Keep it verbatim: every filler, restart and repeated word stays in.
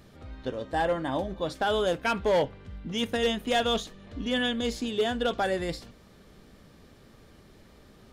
Trotaron a un costado del campo, diferenciados Lionel Messi y Leandro Paredes.